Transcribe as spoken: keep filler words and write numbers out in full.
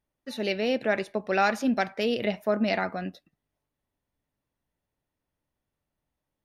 oli veebruaris populaarseim partei Reformierakond.